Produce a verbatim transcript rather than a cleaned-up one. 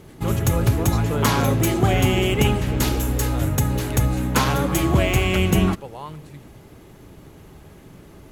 I'll be waiting. I'll be waiting. Belong to you.